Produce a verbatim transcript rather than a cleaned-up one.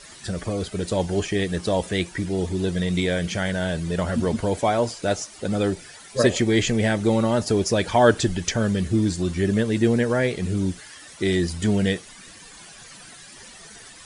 in a post, but it's all bullshit and it's all fake people who live in India and China and they don't have real profiles. That's another right. situation we have going on. So it's like hard to determine who's legitimately doing it right and who is doing it